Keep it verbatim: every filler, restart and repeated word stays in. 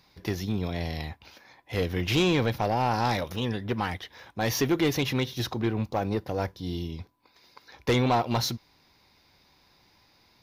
ETzinho é, é verdinho, vai falar, ah, eu vim de Marte. Mas você viu que recentemente descobriram um planeta lá que tem uma, uma sub...